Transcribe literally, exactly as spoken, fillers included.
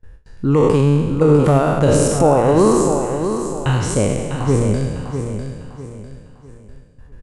Looking over the spoils, I said grimly.